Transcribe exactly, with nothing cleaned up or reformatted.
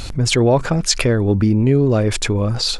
Mister Walcott's care will be new life to us.